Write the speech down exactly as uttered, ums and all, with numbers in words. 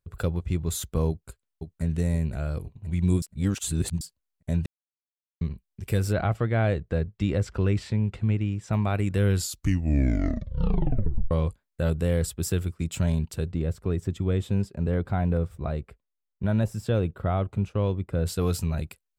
A couple of people spoke, and then uh, we moved years to this. And then, because I forgot the de-escalation committee, somebody, there's people bro, that are there specifically trained to de-escalate situations, and they're kind of like not necessarily crowd control because it wasn't like